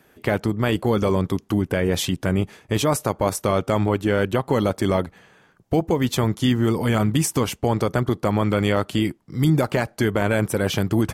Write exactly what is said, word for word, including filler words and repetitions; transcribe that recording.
tud, melyik oldalon tud túl teljesíteni, és azt tapasztaltam, hogy gyakorlatilag Popovicson kívül olyan biztos pontot nem tudtam mondani, aki mind a kettőben rendszeresen túl